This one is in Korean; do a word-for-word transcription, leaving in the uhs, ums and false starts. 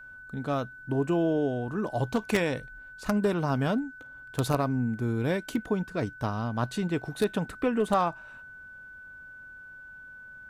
그러니까 노조를 어떻게 상대를 하면 저 사람들의 키포인트가 있다. 마치 이제 국세청 특별조사